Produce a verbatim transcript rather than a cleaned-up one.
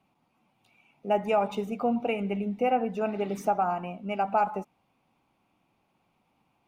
La diocesi comprende l'intera regione delle Savane, nella parte